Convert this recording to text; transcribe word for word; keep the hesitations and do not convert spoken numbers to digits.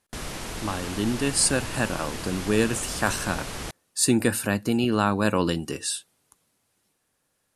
Mae lindys yr herald yn wyrdd llachar sy'n gyffredin i lawer o lindys.